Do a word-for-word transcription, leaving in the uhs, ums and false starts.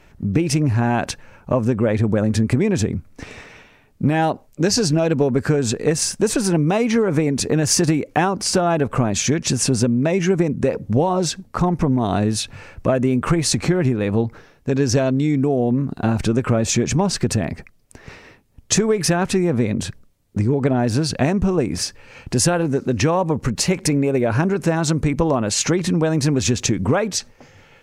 beating heart of the greater Wellington community. Now, this is notable because it's, this was a major event in a city outside of Christchurch. This was a major event that was compromised by the increased security level that is our new norm after the Christchurch mosque attack. Two weeks after the event, the organisers and police decided that the job of protecting nearly one hundred thousand people on a street in Wellington was just too great.